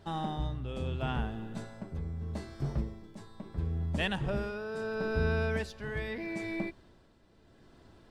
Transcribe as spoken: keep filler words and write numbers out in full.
on the line. Then hurry straight